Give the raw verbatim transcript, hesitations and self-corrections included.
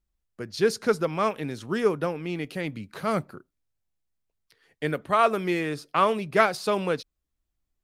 But just because the mountain is real don't mean it can't be conquered. And the problem is I only got so much